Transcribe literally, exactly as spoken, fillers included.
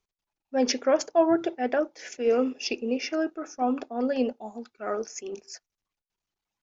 When she crossed over to adult film, she initially performed only in all-girl scenes.